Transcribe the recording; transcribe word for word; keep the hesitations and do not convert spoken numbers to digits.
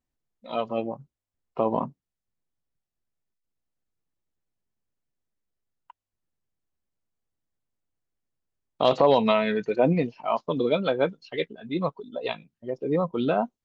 اه طبعا. طبعا. اه طبعا، ما بتغني الح- اصلا بتغني الأغاني- الحاجات القديمه كلها، يعني الحاجات القديمه كلها